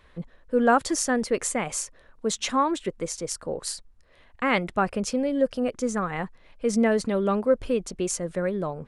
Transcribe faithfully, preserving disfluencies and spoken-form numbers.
who loved her son to excess, was charmed with this discourse, and by continually looking at Desire, his nose no longer appeared to be so very long.